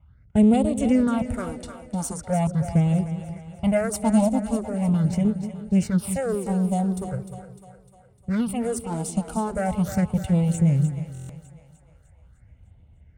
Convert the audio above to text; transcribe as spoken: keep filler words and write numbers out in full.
I'm ready to do my part, Missus Grant replied, and as for the other people you mentioned, we shall soon bring them to it. Raising his voice, he called out his secretary's name.